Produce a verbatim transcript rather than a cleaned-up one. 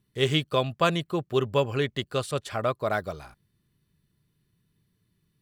ଏହି କମ୍ପାନୀକୁ ପୂର୍ବଭଳି ଟିକସ ଛାଡ଼ କରାଗଲା ।